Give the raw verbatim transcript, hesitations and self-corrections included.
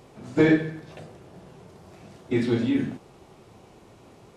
that it's with you.